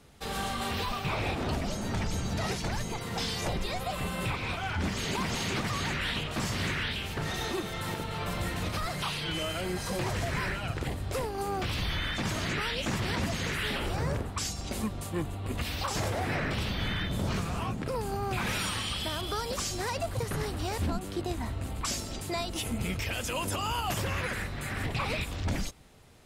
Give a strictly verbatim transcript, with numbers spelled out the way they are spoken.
乱暴にしないでくださいね。本気ではないですね。過剰と